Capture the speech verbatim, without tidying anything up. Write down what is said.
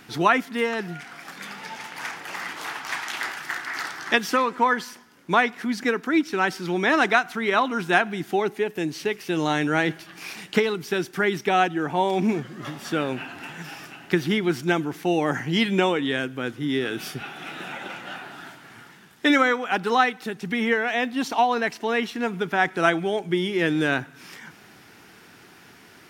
His wife did. And so, of course, Mike, who's going to preach? And I says, well, man, I got three elders. That'd be fourth, fifth, and sixth in line, right? Caleb says, praise God, you're home. So, because he was number four. He didn't know it yet, but he is. Anyway, a delight to, to be here, and just all an explanation of the fact that I won't be in uh,